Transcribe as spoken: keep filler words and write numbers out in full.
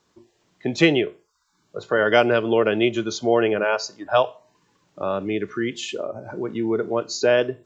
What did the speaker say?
continue. Let's pray. Our God in heaven, Lord, I need you this morning and ask that you'd help uh, me to preach uh, what you would have once said